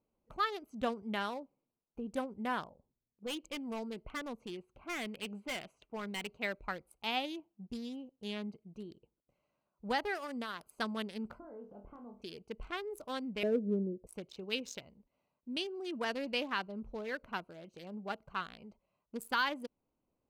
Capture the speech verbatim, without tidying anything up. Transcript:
Clients don't know. They don't know. Late enrollment penalties can exist for Medicare Parts A, B, and D. Whether or not someone incurs a penalty depends on their unique situation, mainly whether they have employer coverage and what kind, the size of